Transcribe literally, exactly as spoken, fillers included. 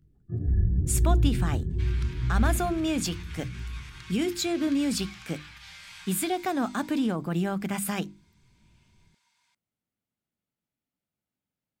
Spotify、Amazon Music、YouTube Music、いずれかのアプリをご利用ください。